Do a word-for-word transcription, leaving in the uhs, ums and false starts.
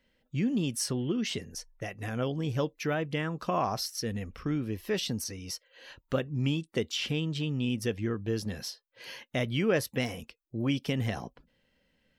You need solutions that not only help drive down costs and improve efficiencies, but meet the changing needs of your business. At U S Bank, we can help.